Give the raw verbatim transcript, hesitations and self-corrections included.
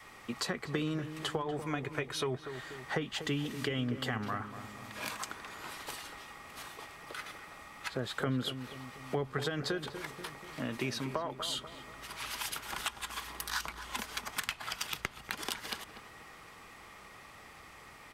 Techbeam twelve megapixel H D game camera. So this comes well presented in a decent box.